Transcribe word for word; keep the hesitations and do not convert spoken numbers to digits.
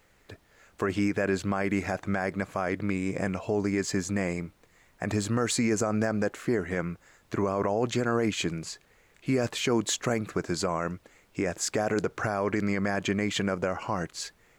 For he that is mighty hath magnified me, and holy is his name. And his mercy is on them that fear him throughout all generations. He hath showed strength with his arm. He hath scattered the proud in the imagination of their hearts.